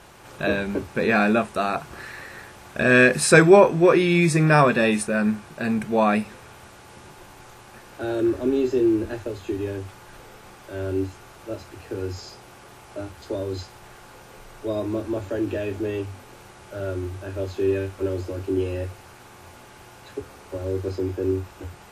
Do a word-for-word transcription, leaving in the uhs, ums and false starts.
Um, but yeah, I love that. Uh, so what what are you using nowadays then, and why? Um, I'm using F L Studio, and that's because that's what I was. Well, my my friend gave me um, F L Studio when I was like in year twelve or something.